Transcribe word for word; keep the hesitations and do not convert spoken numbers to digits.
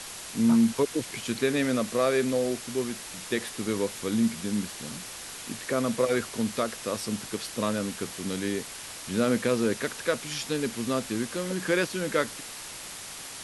М- първо впечатление ми направи много хубави текстове в LinkedIn, мисля. И така направих контакт. Аз съм такъв странен, като, нали, жена ми каза: как така пишеш на непознати? Викам: ми харесва ми как